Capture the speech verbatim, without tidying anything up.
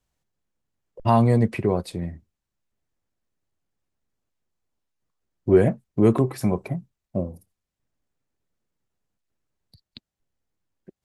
당연히 필요하지. 왜? 왜 그렇게 생각해? 어.